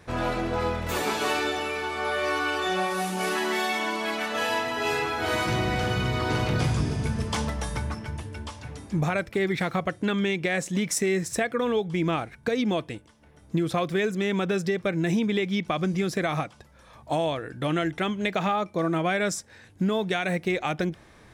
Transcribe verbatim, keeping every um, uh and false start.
भारत के विशाखापट्टनम में gas leak से सैकड़ों लोग बीमार, कई मौतें। न्यू साउथ वेल्स में मदर्स डे पर नहीं मिलेगी पाबंदियों से राहत। और डोनाल्ड ट्रंप ने कहा कोरोना वायरस नौ ग्यारह के आतंक